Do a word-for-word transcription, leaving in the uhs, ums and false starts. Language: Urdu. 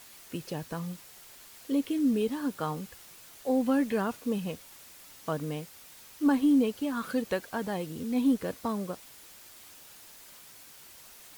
پی چاہتا ہوں لیکن میرا اکاؤنٹ اوور ڈرافٹ میں ہے اور میں مہینے کے آخر تک ادائیگی نہیں کر پاؤں گا۔